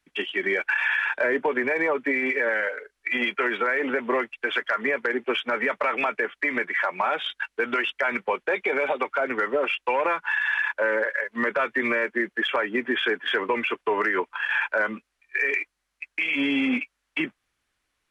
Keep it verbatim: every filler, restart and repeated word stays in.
και χειρία. Ε, υπό την έννοια ότι ε, το Ισραήλ δεν πρόκειται σε καμία περίπτωση να διαπραγματευτεί με τη Χαμάς, δεν το έχει κάνει ποτέ και δεν θα το κάνει βεβαίως τώρα ε, μετά την, τη, τη σφαγή της, της εβδόμης Οκτωβρίου. Ε, ε, η, η